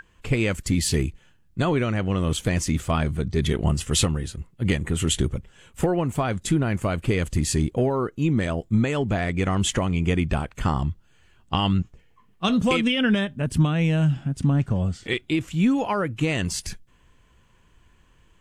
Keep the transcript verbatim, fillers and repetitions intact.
K F T C. No, we don't have one of those fancy five-digit ones for some reason. Again, because we're stupid. four one five, two nine five, K F T C or email mailbag at armstrong and getty dot com. Um, Unplug if, the internet. That's my uh, that's my cause. If you are against